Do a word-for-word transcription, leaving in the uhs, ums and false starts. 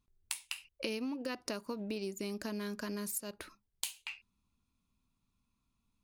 emu gattako bbiri zenkanankana ssatu.